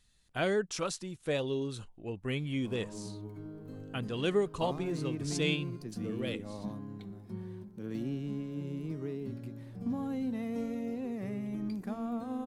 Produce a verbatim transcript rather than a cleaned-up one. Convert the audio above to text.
Our trusty fellows will bring you this, and deliver copies of the same to the rest.